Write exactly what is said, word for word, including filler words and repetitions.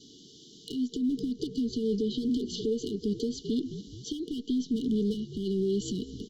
As democratic consolidation takes place at greater speed, some parties might be left by the wayside.